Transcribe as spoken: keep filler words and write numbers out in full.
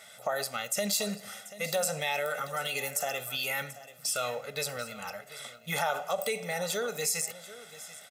requires my attention. It doesn't matter. I'm running it inside of V M, so it doesn't really matter. You have Update Manager. This is